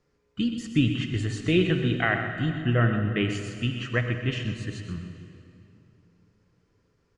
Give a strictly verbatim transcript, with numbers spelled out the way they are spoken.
Deep Speech is a state-of-the-art deep learning-based speech recognition system.